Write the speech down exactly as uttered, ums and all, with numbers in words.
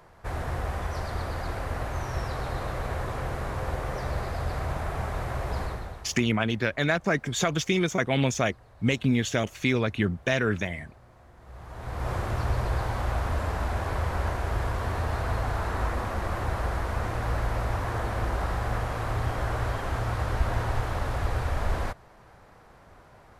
Esteem, I need to, and that's like, self-esteem is like almost like making yourself feel like you're better than.